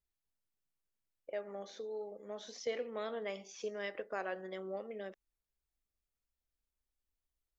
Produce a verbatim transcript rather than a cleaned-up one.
É o nosso, nosso ser humano, né, em si não é preparado, né? Um homem não é